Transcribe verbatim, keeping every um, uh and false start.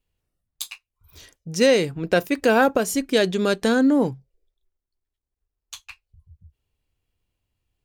Je, mtafika hapa siku ya Jumatano?